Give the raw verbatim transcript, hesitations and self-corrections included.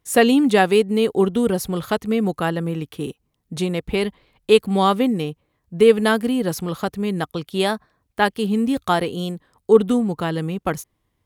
سلیم جاوید نے اردو رسم الخط میں مکالمے لکھے جنہیں پھر ایک معاون نے دیوناگری رسم الخط میں نقل کیا تاکہ ہندی قارئین اردو مکالمے پڑھ سکیں۔